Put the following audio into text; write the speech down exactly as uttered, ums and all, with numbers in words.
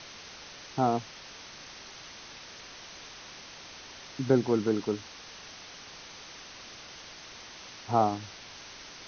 हाँ, बिल्कुल, बिल्कुल। हाँ,